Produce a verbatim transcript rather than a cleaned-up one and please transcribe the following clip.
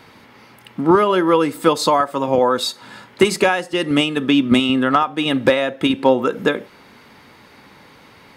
Really, really feel sorry for the horse. These guys didn't mean to be mean. They're not being bad people. They're